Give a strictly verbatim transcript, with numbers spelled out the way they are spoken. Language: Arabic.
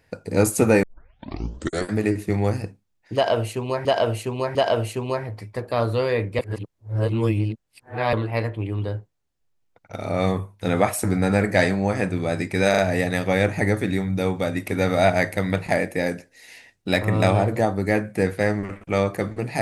يا اسطى ده يعمل ايه في يوم واحد؟ لا مش يوم واحد، لا مش يوم واحد، لا مش يوم واحد تتك على زر الجبل. نعمل حاجات من اليوم ده. اه انا بحسب ان انا ارجع يوم واحد وبعد كده يعني اغير حاجة في اليوم ده وبعد كده بقى اكمل حياتي عادي. لكن لو اه. هرجع بجد فاهم اللي هو اكمل